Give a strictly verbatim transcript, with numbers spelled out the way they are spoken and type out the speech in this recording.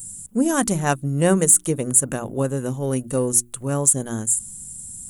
We ought to have no misgivings about whether the Holy Ghost dwells in us.